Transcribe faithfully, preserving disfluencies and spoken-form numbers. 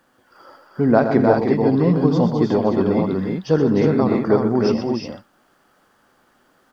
Le lac est bordé de nombreux sentiers de randonnée jalonnés par le club vosgien.